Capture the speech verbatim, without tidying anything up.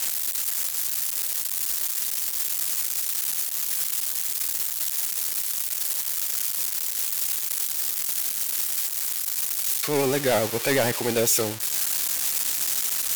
Pô, legal, vou pegar a recomendação.